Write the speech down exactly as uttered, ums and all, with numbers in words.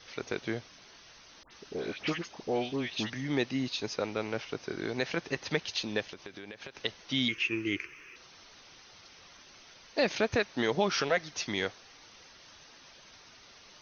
nefret ediyor. Ee, çocuk olduğu için, büyümediği için senden nefret ediyor. Nefret etmek için nefret ediyor. Nefret ettiği için değil. Nefret etmiyor. Hoşuna gitmiyor.